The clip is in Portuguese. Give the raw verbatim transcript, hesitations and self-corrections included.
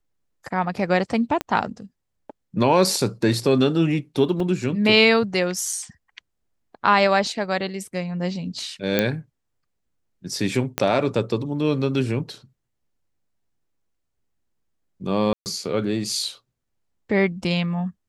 Calma, que agora tá empatado. Nossa, tá estourando de todo mundo junto. Meu Deus. Ah, eu acho que agora eles ganham da gente. É, eles se juntaram, tá todo mundo andando junto. Nossa, olha isso. Perdemos.